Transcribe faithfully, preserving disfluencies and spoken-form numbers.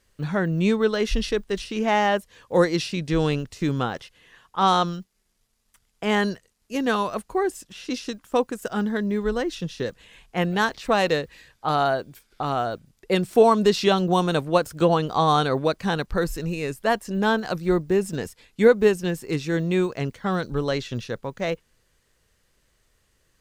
her new relationship that she has, or is she doing too much? Um, and, you know, of course, she should focus on her new relationship and not try to uh, uh, inform this young woman of what's going on or what kind of person he is. That's none of your business. Your business is your new and current relationship, okay?